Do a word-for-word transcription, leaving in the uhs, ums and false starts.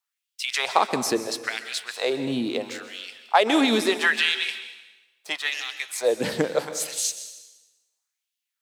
T J Hawkinson missed practice with a knee injury. I knew he was injured, Jamie. T J Hawkinson.